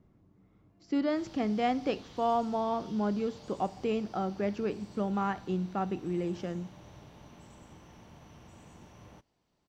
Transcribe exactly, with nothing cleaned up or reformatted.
Students can then take four more modules to obtain a graduate diploma in public relation.